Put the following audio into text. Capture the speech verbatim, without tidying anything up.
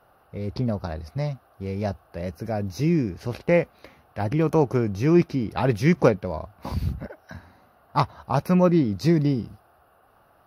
えー、昨日からですね、やったやつがじゅう、そして、ラジオトークじゅういち、あれじゅういっこやったわ。あ、あつ森じゅうに、